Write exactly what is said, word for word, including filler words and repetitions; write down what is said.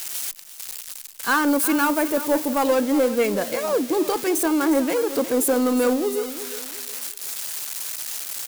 Ah, no final vai ter pouco valor de revenda. Eu não estou pensando na revenda, estou pensando no meu uso.